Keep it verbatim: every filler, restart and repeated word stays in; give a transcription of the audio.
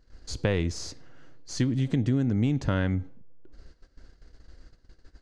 space. See what you can do in the meantime.